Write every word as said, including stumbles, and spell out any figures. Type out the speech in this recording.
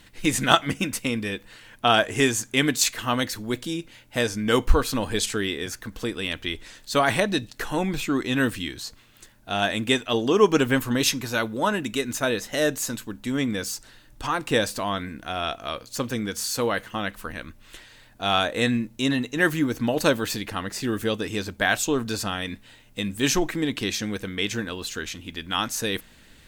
He's not maintained it. Uh, his Image Comics wiki has no personal history, is completely empty. So I had to comb through interviews uh, and get a little bit of information because I wanted to get inside his head since we're doing this podcast on uh, uh, something that's so iconic for him. Uh, and in an interview with Multiversity Comics, he revealed that he has a Bachelor of Design in Visual Communication with a major in illustration. He did not say